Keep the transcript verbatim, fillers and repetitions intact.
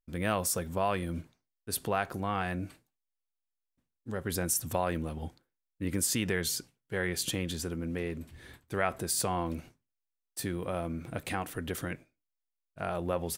something else like volume, this black line represents the volume level. And you can see there's various changes that have been made throughout this song to um, account for different uh, levels